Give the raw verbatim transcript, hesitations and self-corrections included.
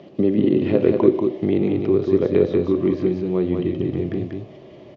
maybe it had a good good meaning towards you, like there's a good reason why you did it, maybe.